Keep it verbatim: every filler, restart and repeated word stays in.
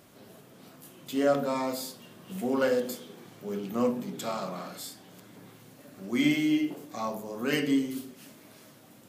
Tear gas, bullet will not deter us. We have already